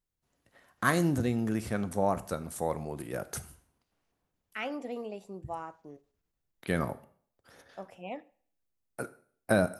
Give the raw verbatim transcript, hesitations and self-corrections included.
eindringlichen Worten formuliert. Eindringlichen Worten. Genau. Okay. Äh,